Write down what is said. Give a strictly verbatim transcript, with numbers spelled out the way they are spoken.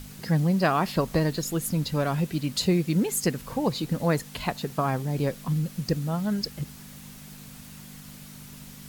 And Linda, I felt better just listening to it. I hope you did too. If you missed it, of course, you can always catch it via radio on demand at